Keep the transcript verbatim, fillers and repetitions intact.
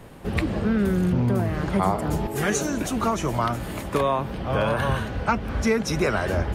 嗯，对啊，太紧张。你们是住高雄吗？对啊。对。那今天几点来的？